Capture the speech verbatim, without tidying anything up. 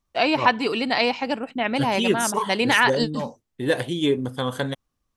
اي حد صح. يقول لنا اي حاجه نروح نعملها يا اكيد جماعه، ما احنا صح، لينا بس عقل. لانه لا، هي مثلا خلينا